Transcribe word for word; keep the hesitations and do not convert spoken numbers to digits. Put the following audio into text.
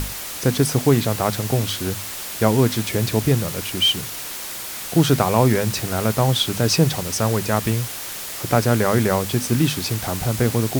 在这次会议上达成共识，要遏制全球变暖的趋势。故事打捞员请来了当时在现场的三位嘉宾，和大家聊一聊这次历史性谈判背后的故